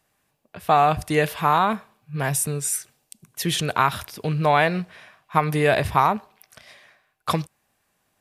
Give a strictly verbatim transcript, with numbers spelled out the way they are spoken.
fahre auf die F H, meistens zwischen acht und neun haben wir F H. Kommt